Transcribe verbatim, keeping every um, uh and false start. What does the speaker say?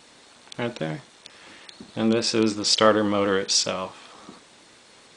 right there. And this is the starter motor itself.